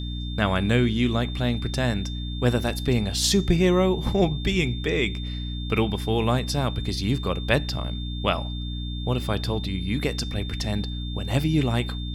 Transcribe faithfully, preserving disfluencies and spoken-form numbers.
Now I know you like playing pretend, whether that's being a superhero or being big, but all before lights out because you've got a bedtime. Well, what if I told you you get to play pretend whenever you like,